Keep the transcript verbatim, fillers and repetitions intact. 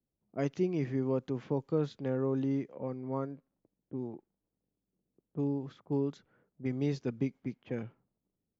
I think if we were to focus narrowly on one to two schools, we miss the big picture.